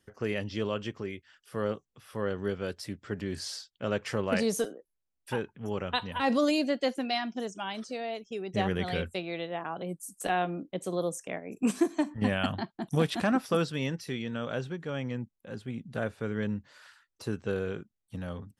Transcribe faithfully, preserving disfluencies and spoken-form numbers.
and geologically for for a river to produce electrolyte produce, for water. I, yeah. I believe that if the man put his mind to it, he would definitely really figured it out. It's, it's um it's a little scary. Yeah, which kind of flows me into, you know, as we're going in, as we dive further in to the, you know,